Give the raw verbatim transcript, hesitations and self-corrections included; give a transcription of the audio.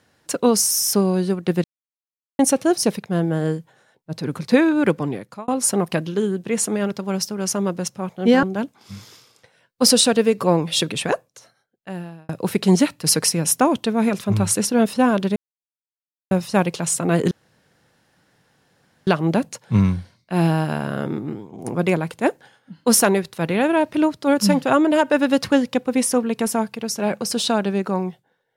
Och så gjorde vi initiativ, så jag fick med mig Natur och kultur och Bonnier Carlsen och Adlibri som är en av våra stora samarbetspartner i Brandel. Ja. Och så körde vi igång tjugohundratjugoett eh, och fick en jättesuccéstart. Det var helt fantastiskt. Det var den fjärde, fjärde klassarna i landet mm. eh, var delaktiga. Och sen utvärderade vi det här pilotåret och tänkte vi, ja men här behöver vi tweaka på vissa olika saker och sådär. Och så körde vi igång